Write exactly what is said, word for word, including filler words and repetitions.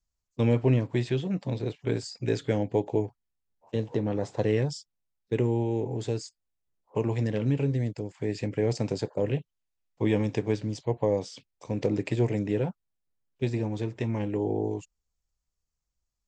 no me ponía juicioso, entonces pues descuidaba un poco el tema de las tareas, pero, o sea, es- por lo general mi rendimiento fue siempre bastante aceptable. Obviamente pues mis papás, con tal de que yo rindiera, pues digamos el tema de los,